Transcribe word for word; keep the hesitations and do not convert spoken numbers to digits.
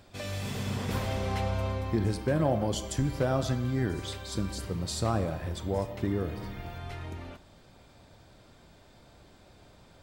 It has been almost two thousand years since the Messiah has walked the earth.